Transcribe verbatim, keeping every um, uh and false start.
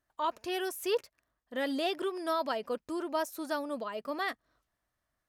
अप्ठेरो seat र legroom नभएको tour बस सुझाउनुभएकोमा